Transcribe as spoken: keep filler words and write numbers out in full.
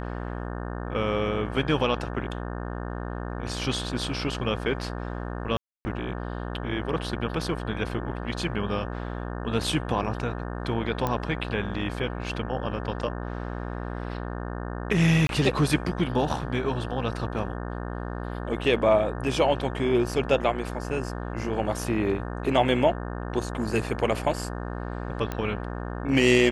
Euh, venez, on va l'interpeller. Et c'est chose, c'est chose, chose qu'on a faite. On l'a interpellé. Et voilà, tout s'est bien passé. Au final, il a fait aucune victime, mais on a, on a su par l'interrogatoire après qu'il allait faire justement un attentat. Et qu'il allait causer beaucoup de morts, mais heureusement, on l'a attrapé avant. Ok, bah déjà en tant que soldat de l'armée française, je vous remercie énormément pour ce que vous avez fait pour la France. Pas de problème. Mais